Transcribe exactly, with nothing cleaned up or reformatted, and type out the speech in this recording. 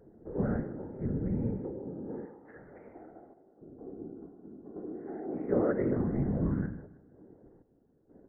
You're the only one.